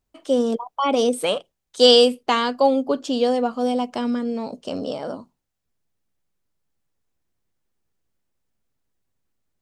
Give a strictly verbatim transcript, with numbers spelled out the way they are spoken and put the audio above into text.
Que él aparece, que está con un cuchillo debajo de la cama, no, qué miedo.